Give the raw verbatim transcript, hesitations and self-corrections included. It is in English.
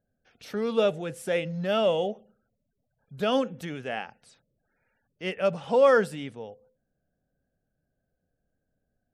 True love would say, no, don't do that. It abhors evil.